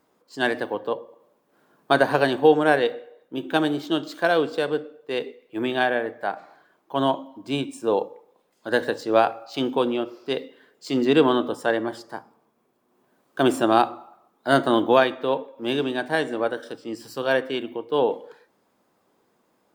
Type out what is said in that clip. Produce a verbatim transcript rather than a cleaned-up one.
死なれたこと、また墓に葬られ、三日目に死の力を打ち破ってよみがえられた、この事実を私たちは信仰によって信じるものとされました。神様、あなたのご愛と恵みが絶えず私たちに注がれていることを